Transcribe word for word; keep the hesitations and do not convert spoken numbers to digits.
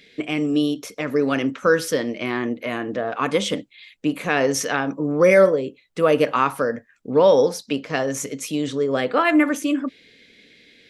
and meet everyone in person and and uh, audition, because um, rarely do I get offered roles, because it's usually like, oh, I've never seen her